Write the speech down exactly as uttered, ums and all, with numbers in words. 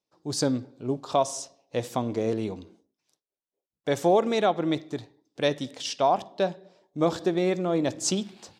aus dem Lukas-Evangelium. Bevor wir aber mit der Predigt starten, möchten wir noch in eine Zeit